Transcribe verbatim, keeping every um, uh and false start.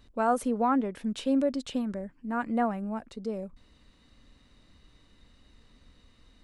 whilst he wandered from chamber to chamber, not knowing what to do.